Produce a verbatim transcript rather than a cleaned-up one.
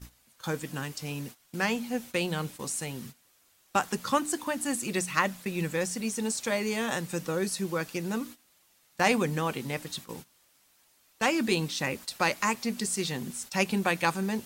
COVID nineteen may have been unforeseen, but the consequences it has had for universities in Australia and for those who work in them, they were not inevitable. They are being shaped by active decisions taken by government